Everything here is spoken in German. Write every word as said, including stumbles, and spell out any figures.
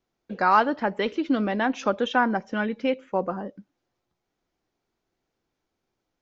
Garde tatsächlich nur Männern schottischer Nationalität vorbehalten.